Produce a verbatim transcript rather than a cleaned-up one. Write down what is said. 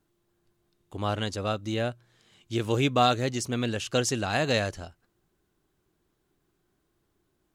کمار نے جواب دیا، یہ وہی باغ ہے جس میں میں لشکر سے لایا گیا تھا۔